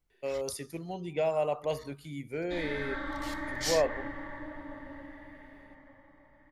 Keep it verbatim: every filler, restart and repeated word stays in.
Euh, c'est tout le monde y gare à la place de qui il veut et tu vois.